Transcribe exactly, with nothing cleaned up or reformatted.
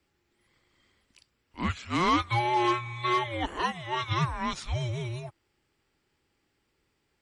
أشهد أن محمدا رسول